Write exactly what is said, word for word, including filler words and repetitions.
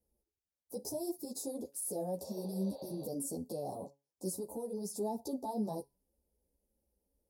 The play featured Sarah Koenig and Vincent Gale. This recording was directed by Mike